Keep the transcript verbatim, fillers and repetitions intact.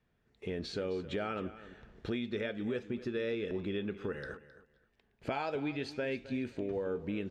And so, John, I'm pleased to have you with me today, and we'll get into prayer. Father, we just thank you for being